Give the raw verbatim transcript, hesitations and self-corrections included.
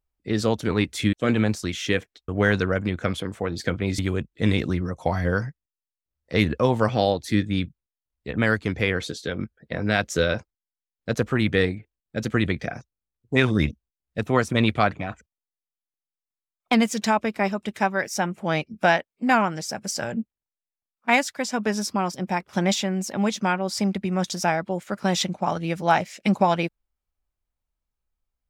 is ultimately to fundamentally shift where the revenue comes from for these companies. You would innately require an overhaul to the American payer system. And that's a, that's a pretty big, that's a pretty big task. It's worth many podcasts. And it's a topic I hope to cover at some point, but not on this episode. I asked Chris how business models impact clinicians and which models seem to be most desirable for clinician quality of life and quality.